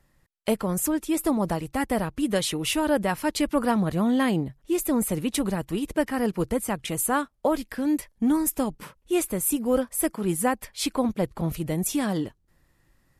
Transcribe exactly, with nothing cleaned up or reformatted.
eConsult este o modalitate rapidă și ușoară de a face programări online. Este un serviciu gratuit pe care îl puteți accesa oricând, non-stop. Este sigur, securizat și complet confidențial.